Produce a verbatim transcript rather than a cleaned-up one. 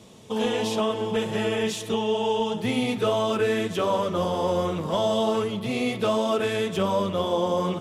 شان بهشت و دیدار جانان های دیدار جانان